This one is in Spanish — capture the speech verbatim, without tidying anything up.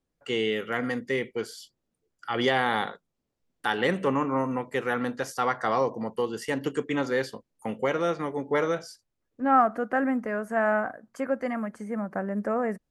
que realmente pues había talento, ¿no? No, no que realmente estaba acabado, como todos decían. ¿Tú qué opinas de eso? ¿Concuerdas? ¿No concuerdas? No, totalmente. O sea, Checo tiene muchísimo talento. Es